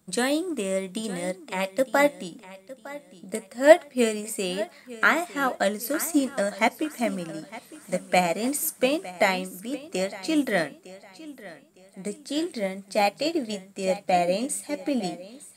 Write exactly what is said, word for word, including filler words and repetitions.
enjoying their dinner at a party. The third fairy said, I have also seen a happy family. The parents spent time with their children. The children chatted with their parents happily.